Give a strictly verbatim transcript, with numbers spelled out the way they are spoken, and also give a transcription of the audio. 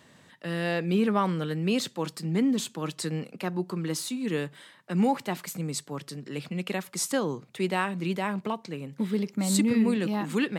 Uh, meer wandelen, meer sporten, minder sporten. Ik heb ook een blessure. Je moogt even niet meer sporten. Lig nu een keer even stil. Twee dagen, drie dagen plat liggen. Hoe voel ik mij Super nu? Moeilijk. Ja. Hoe voel ik mij?